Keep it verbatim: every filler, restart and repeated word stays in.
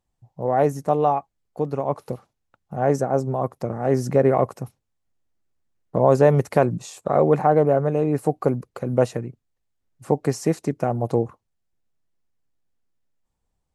هو عايز يطلع قدرة اكتر، عايز عزم اكتر، عايز جري اكتر. فهو زي متكلبش، فاول حاجة بيعملها ايه؟ يفك الب- كالبشري، يفك السيفتي بتاع الموتور.